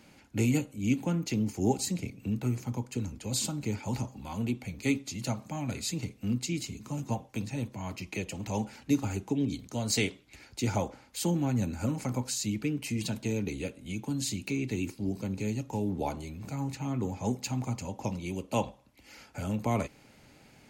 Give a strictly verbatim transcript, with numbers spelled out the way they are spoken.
尼日爾軍政府星期五對法國進行咗新嘅口頭猛烈抨擊，指責巴黎星期五支持該國並且係罷黜嘅總統，呢個係公然干涉。之後，數萬人響法國士兵駐紮嘅尼日爾軍事基地附近嘅一個環形交叉路口參加咗抗議活動。響巴黎，